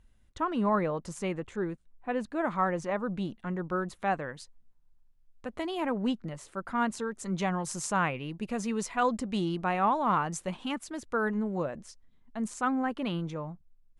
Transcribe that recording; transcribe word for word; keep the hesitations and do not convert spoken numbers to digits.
Tommy Oriole, to say the truth, had as good a heart as ever beat under birds' feathers. But then he had a weakness for concerts and general society because he was held to be, by all odds, the handsomest bird in the woods, and sung like an angel.